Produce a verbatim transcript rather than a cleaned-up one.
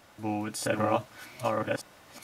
et cetera are